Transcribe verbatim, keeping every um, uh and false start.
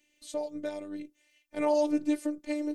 salt and battery, and all the different payment